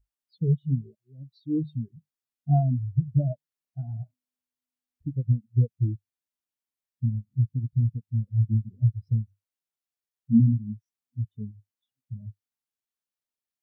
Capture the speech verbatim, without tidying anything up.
sorcery. I love sorcery. Um, but uh, people don't get the, you know, the sort of concept of idea that also says memories, which is, you know,